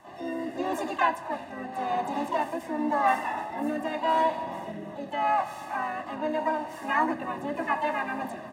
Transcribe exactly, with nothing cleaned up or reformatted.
Curiosity কাজ করতো যে জিনিসটা এত সুন্দর, অন্য জায়গায় এটা অ্যাভেলেবল নাও হতে পারে যেহেতু হাতে বানানো জিনিস।